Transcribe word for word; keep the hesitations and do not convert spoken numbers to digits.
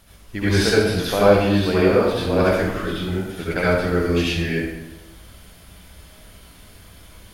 He was sentenced five years later to life imprisonment for counter-revolutionary